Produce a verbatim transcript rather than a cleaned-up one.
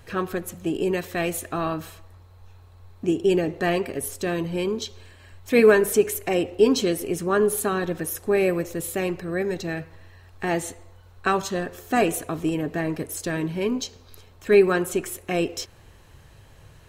circumference of the inner face of the inner bank at Stonehenge. three thousand one hundred sixty-eight inches is one side of a square with the same perimeter as outer face of the inner bank at Stonehenge. three thousand one hundred sixty-eight